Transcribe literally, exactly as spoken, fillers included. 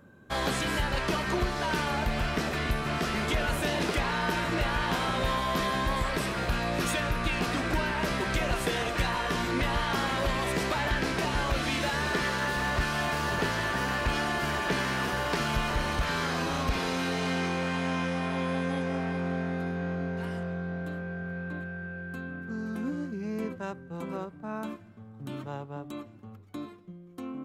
Sin nada que ocultar, quiero acercarme a vos, sentir tu cuerpo, quiero acercarme a vos para nunca olvidar. Ba ba ba ba ba ba.